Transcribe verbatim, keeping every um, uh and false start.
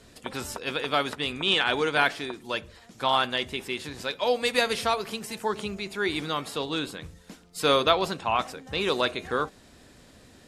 Because if, if I was being mean, I would have actually like gone knight takes h six. It's like, oh, maybe I have a shot with king c four, king b three, even though I'm still losing. So that wasn't toxic. Thank you to Like It Curve.